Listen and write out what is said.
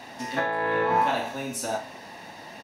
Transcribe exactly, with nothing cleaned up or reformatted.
Kind of cleans that.